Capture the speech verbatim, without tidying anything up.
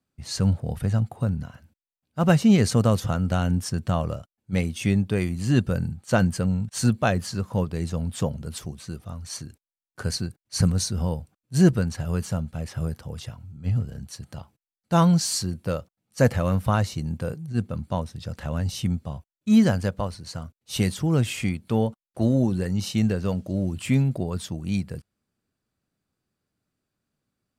生活非常困难。老百姓也收到传单，知道了美军对于日本战争失败之后的一种总的处置方式。可是什么时候日本才会战败，才会投降，没有人知道。当时的在台湾发行的日本报纸叫台湾新报，依然在报纸上写出了许多鼓舞人心的这种鼓舞军国主义的。